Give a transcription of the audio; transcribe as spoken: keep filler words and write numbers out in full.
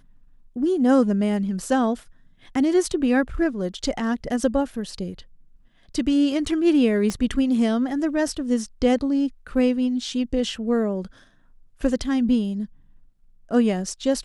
We know the man himself, and it is to be our privilege to act as a buffer state, to be intermediaries between him and the rest of this deadly, craving, sheepish world, for the time being. Oh yes, just